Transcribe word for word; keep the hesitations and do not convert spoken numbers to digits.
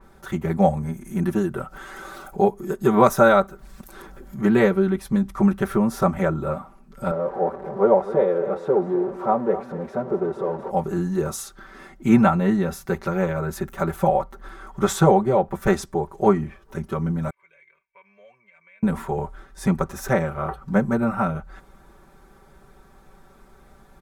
trigga igång individer. Och jag vill bara säga att vi lever ju liksom i ett kommunikationssamhälle, och vad jag ser, jag såg ju framväxten exempelvis av, av I S innan I S deklarerade sitt kalifat. Och då såg jag på Facebook, oj, tänkte jag med mina kollegor, vad många människor sympatiserar med, med den här